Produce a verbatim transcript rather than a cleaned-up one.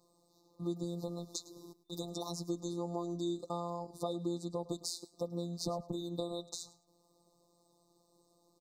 with the internet. We can classify this among the uh, five basic topics. That means uh, pre-internet,